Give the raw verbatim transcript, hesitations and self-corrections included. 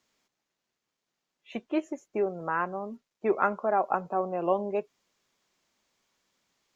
Ŝi kisis tiun manon, kiu ankoraŭ antaŭ nelonge